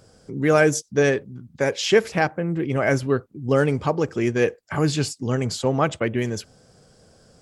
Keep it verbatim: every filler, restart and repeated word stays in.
realized that that shift happened, you know, as we're learning publicly, that I was just learning so much by doing this.